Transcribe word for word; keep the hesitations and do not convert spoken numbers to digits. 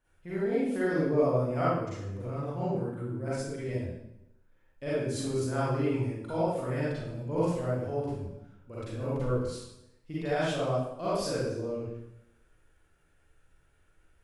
He remained fairly well on the onward train, but on the homeward grew restive again. Evans, who was now leading him, called for Anton, and both tried to hold him, but to no purpose. He dashed off, upset his load,